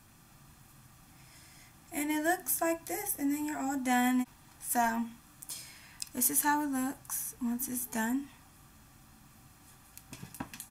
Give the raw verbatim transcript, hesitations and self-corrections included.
And it looks like this, and then you're all done. So this is how it looks once it's done.